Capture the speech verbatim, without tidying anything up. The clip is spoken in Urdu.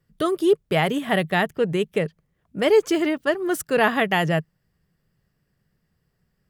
تم کی پیاری حرکات کو دیکھ کر میرے چہرے پر مسکراہٹ آ جاتی